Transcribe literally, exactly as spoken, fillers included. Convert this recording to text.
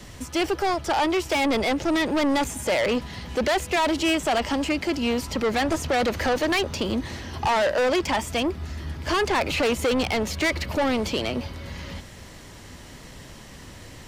It's difficult to understand and implement when necessary. The best strategies that a country could use to prevent the spread of COVID nineteen are early testing, contact tracing, and strict quarantining.